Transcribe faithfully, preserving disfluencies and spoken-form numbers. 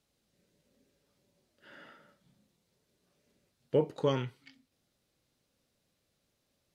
Popcorn.